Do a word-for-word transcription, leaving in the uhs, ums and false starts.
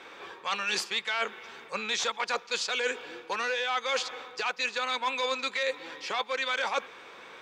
মাননীয় স্পিকার, উনিশশো পঁচাত্তর সালের পনেরোই আগস্ট জাতির জনক বঙ্গবন্ধুকে সপরিবারে হত্যা